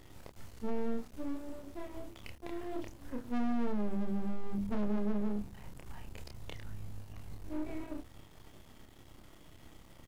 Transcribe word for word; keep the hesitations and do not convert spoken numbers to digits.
like to join you.